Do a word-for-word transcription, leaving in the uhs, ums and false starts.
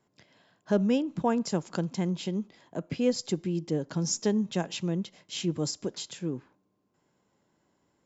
Her main point of contention appears to be the constant judgement she was put through